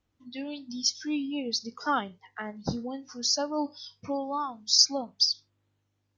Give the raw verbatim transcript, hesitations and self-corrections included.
During these three years declined and he went through several prolonged slumps.